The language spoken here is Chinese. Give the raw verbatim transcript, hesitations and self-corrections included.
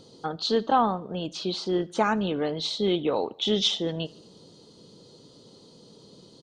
嗯，知道你其实家里人是有支持你，